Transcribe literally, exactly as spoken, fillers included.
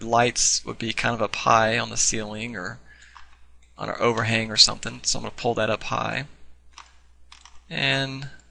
lights would be kind of up high on the ceiling or on our overhang or something. So I'm going to pull that up high. And